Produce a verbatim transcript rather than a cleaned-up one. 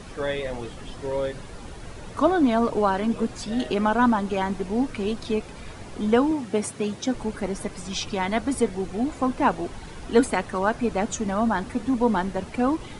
astray and was destroyed. Colonel Warren گوتی ئێمە ڕامان گەیاند بوو کە یەکێک لەو بەستەی چەک و کەرەسە پزیشکیانە بزر بوو بوو فەوتا بوو. لەو ساکەوە پێداچوونەوەمان کرد و بۆمان دەرکەوت